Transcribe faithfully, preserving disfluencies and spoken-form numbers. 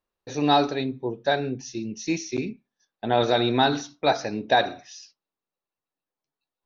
És un altre important sincici en els animals placentaris.